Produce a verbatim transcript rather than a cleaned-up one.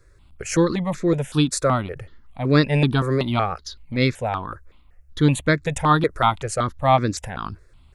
But shortly before the fleet started, I went in the government yacht, Mayflower, to inspect the target practice off Provincetown.